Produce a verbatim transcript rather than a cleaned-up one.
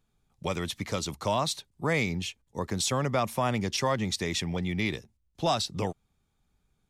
Whether it's because of cost, range, or concern about finding a charging station when you need it. Plus, the